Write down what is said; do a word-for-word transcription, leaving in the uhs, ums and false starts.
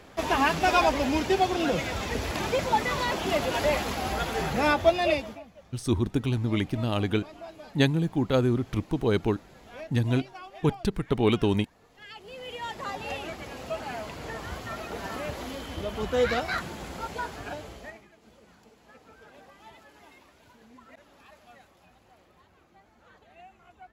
हात नका पकडू, मूर्ती पकडून दो. സുഹൃത്തുക്കൾ എന്ന് വിളിക്കുന്ന ആളുകൾ ഞങ്ങളെ കൂട്ടാതെ ഒരു ട്രിപ്പ് പോയപ്പോൾ ഞങ്ങൾ ഒറ്റപ്പെട്ട പോലെ തോന്നി.